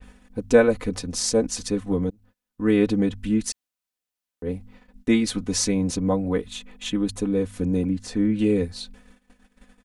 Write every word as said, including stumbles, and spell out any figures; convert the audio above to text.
a delicate and sensitive woman, reared amid beauty. These were the scenes among which she was to live for nearly two years.